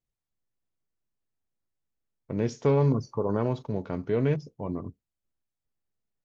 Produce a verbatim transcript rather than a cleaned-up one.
¿Con esto nos coronamos como campeones o no?